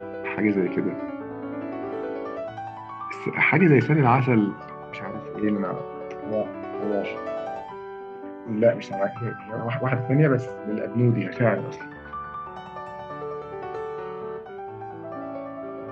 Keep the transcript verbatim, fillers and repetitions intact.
حاجة زي كده. بس حاجة زي لسان العسل، مش عارف ايه ما هو هو لا مش سامعك، هي هي واحد- واحدة ثانية بس للأبنودي، هي شاعر أصلا.